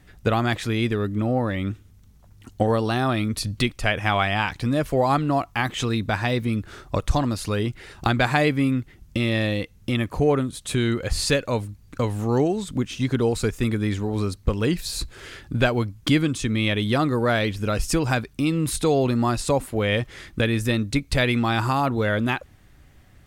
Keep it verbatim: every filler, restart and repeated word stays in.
that I'm actually either ignoring or allowing to dictate how I act. And therefore, I'm not actually behaving autonomously. I'm behaving in, in accordance to a set of of rules, which you could also think of these rules as beliefs that were given to me at a younger age that I still have installed in my software that is then dictating my hardware. And that